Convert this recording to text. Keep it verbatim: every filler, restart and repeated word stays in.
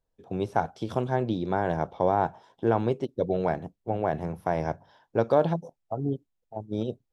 ภูมิศาสตร์ที่ค่อนข้างดีมากเลยครับเพราะว่าเราไม่ติดกับวงแหวนวงแหวนแห่งไฟครับแล้วก็ถ้าสมมติว่ามีตอนนี้